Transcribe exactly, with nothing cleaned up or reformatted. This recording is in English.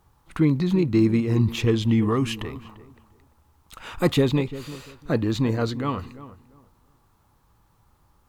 between Disney Davy and Chesney Roasting. Hi, Chesney. Hi, Disney. How's it going?